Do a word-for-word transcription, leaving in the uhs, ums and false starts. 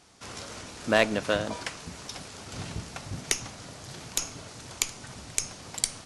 Magnified.